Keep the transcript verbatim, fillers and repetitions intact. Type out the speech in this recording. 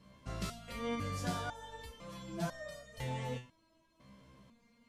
Anytime, night, day.